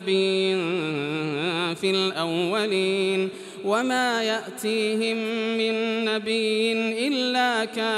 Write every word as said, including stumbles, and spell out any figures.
في الأولين وما يأتيهم من نبي إلا كان